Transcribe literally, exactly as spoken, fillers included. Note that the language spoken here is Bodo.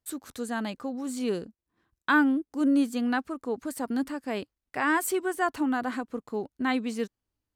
उसुखुथु जानायखौ बुजियो। आं गुननि जेंनाफोरखौ फोसाबनो थाखाय गासैबो जाथावना राहाफोरखौ नायबिजिरगासिनो।